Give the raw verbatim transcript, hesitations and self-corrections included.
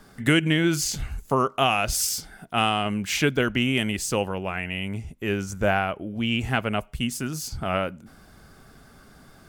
Good news for us, um, should there be any silver lining, is that we have enough pieces. Uh,